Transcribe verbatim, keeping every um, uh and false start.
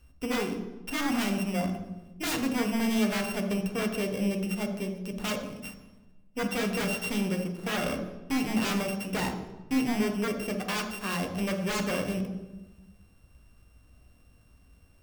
Three. Cowhand mode. Not because many of us have been tortured in the detective departments, which are just chambers of horror, beaten almost to death, beaten with whips of oxhide and of rubber and